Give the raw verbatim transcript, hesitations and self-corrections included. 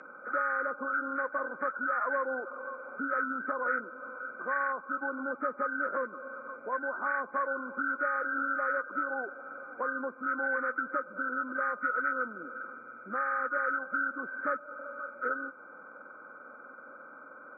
قالت إن طرفك يعور في أي شرع غاصب متسلح ومحاصر في داره لا يقدر والمسلمون بسجدهم لا فعلهم ماذا يفيد السجد